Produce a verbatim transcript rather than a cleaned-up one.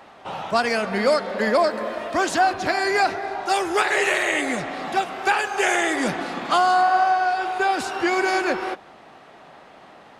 Fighting out of New York, New York, presenting the reigning, defending, undisputed